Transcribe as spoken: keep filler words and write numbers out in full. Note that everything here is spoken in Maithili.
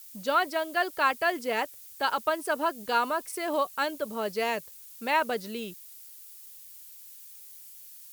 जँ जङ्गल काटल जायत तँ अपनसभक गामक सेहो अन्त भऽ जायत, माय बजलीह।